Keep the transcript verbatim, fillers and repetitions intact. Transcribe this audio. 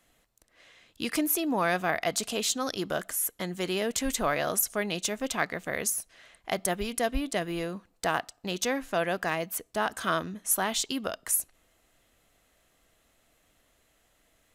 You can see more of our educational ebooks and video tutorials for nature photographers at w w w dot nature photo guides dot com slash ebooks.